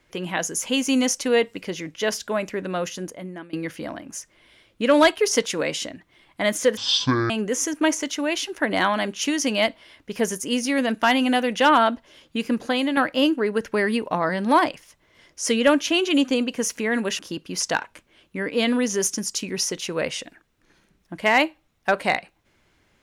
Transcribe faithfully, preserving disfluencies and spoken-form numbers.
Thing has this haziness to it because you're just going through the motions and numbing your feelings. You don't like your situation. And instead of saying, this is my situation for now and I'm choosing it because it's easier than finding another job, you complain and are angry with where you are in life. So you don't change anything because fear and wish keep you stuck. You're in resistance to your situation. Okay? Okay.